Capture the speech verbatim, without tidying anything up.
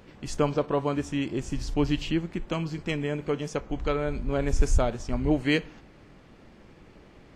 estamos aprovando esse, esse dispositivo, que estamos entendendo que a audiência pública não é, não é necessária. Assim, ao meu ver,